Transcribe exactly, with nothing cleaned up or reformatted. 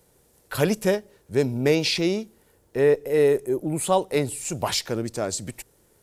Kalite ve menşei e, e, Ulusal Enstitüsü Başkanı bir tanesi. Bütün